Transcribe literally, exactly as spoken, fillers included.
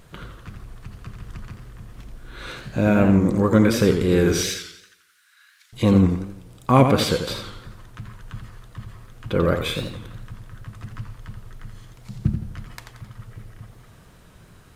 Um, we're going to say is in opposite direction.